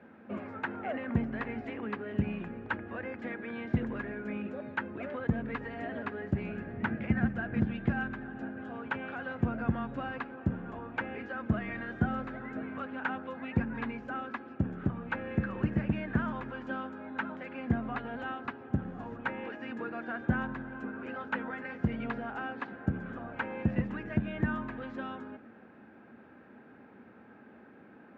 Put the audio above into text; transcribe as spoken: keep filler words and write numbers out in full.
In the midst of this shit we believe, for the championship for the ring, we put up it's a hell of a scene. Can't I stop it, we cop. Oh yeah, call the fuck out my pocket. Oh yeah, bitch I'm flying the sauce. Fuck your offer, we got many sauces. Oh yeah, cause we taking off for sure, taking up all the loss. Oh yeah, pussy boy gon' try to stop. We gon' sit right next to use our option. Oh yeah, since we taking off for sure.